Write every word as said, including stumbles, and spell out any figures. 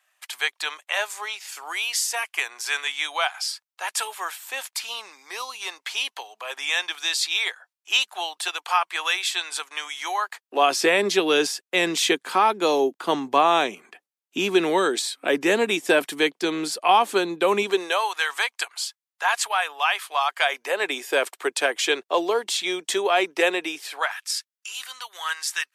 victim every three seconds in the U S That's over fifteen million people by the end of this year, equal to the populations of New York, Los Angeles, and Chicago combined. Even worse, identity theft victims often don't even know they're victims. That's why LifeLock Identity Theft Protection alerts you to identity threats, even the ones that